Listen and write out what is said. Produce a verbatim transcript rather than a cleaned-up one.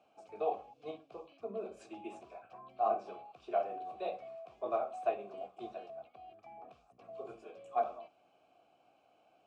けどニット含むスリーピースみたいな感じでも着られるので、こんなスタイリングもいいんじゃないかなと。ちょっとずつ、はい、あの